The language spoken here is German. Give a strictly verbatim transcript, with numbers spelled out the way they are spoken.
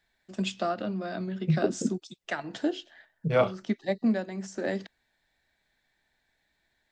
den Staat an, weil Amerika ist so gigantisch. Also Ja. es gibt Ecken, da denkst du echt,